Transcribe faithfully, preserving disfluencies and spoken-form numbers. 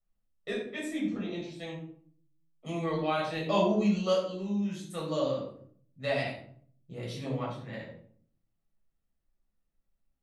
It it seemed pretty interesting when we were watching it. Oh, Will We Lo Lose to Love? That. Yeah, she's been watching that.